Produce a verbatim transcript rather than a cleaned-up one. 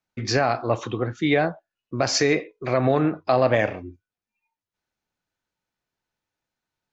realitzar la fotografia va ser Ramon Alabern.